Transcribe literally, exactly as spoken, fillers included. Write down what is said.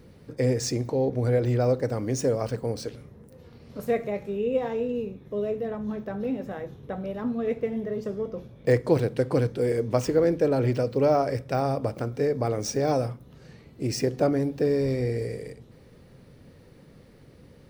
eh, cinco mujeres legisladoras que también se va a reconocer. O sea que aquí hay poder de la mujer también, o sea, también las mujeres tienen derecho al voto. Es correcto, es correcto. Eh, básicamente la legislatura está bastante balanceada y ciertamente